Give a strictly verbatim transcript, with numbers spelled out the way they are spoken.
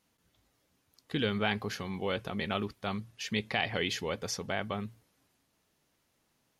Külön vánkosom volt, amin aludtam, s még kályha is volt a szobában.